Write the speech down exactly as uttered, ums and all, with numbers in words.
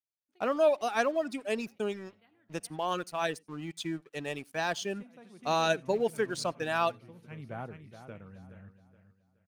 I don't know. I don't want to do anything that's monetized through YouTube in any fashion, uh, but we'll figure something out. Little tiny batteries that are in there.